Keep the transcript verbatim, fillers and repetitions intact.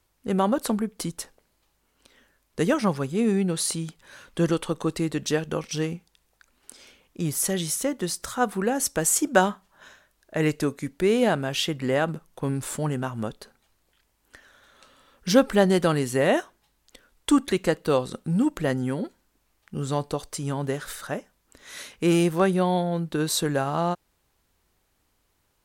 Les marmottes sont plus petites. D'ailleurs, j'en voyais une aussi, de l'autre côté de Djerdorje. Il s'agissait de Stravoulas Spasiba. Elle était occupée à mâcher de l'herbe, comme font les marmottes. Je planais dans les airs. Toutes les quatorze, nous planions, nous entortillant d'air frais, et voyant de cela